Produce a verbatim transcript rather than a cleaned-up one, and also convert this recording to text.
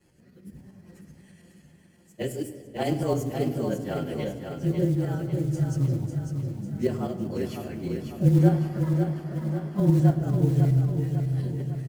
Es ist eintausendeinhundert Jahre her. Wir haben euch vergeben.